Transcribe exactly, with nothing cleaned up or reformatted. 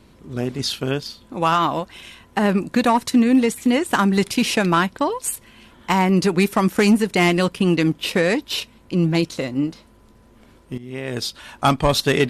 Ladies first. Wow. Um, good afternoon, listeners. I'm Letitia Michaels, and we're from Friends of Daniel Kingdom Church in Maitland. Yes. I'm Pastor Ed